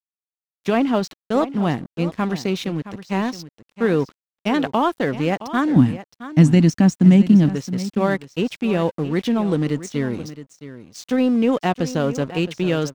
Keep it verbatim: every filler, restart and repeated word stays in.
Join host Philip Nguyen in conversation with the cast, crew, and author Viet Thanh Nguyen as they discuss the making of this historic H B O original limited series. Stream new episodes of H B O's